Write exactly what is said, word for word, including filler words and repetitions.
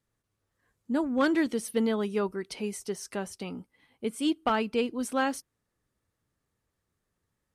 No wonder this vanilla yogurt tastes disgusting. Its eat-by date was last